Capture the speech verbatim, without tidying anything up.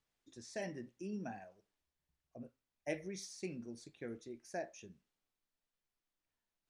to send an email on every single security exception.